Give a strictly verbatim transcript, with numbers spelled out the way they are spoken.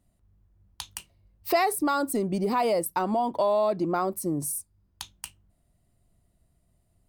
First mountain be the highest among all the mountains.